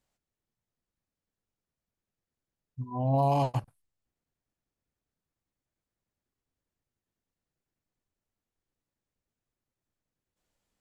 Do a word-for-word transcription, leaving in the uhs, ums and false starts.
อ๋อ